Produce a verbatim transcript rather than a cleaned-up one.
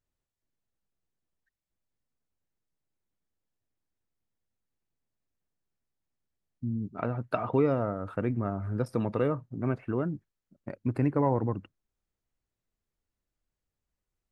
مم. حتى اخويا خريج مع هندسه المطريه جامعه حلوان، ميكانيكا باور برضه.